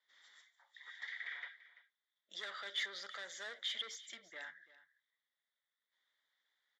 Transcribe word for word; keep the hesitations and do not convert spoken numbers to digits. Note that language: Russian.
Я хочу заказать через тебя.